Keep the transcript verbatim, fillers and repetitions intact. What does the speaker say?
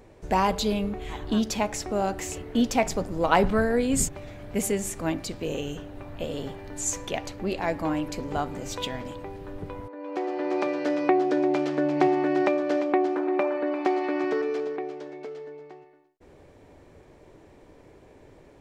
Badging, e-textbooks, e-textbook libraries. This is going to be a skit. We are going to love this journey.